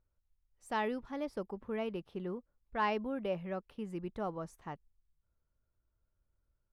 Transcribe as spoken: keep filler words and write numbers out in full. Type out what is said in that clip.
চাৰিওফালে চকু ফুৰাই দেখিলোঁ প্ৰায়বোৰ দেহৰক্ষী জীৱিত অৱস্থাত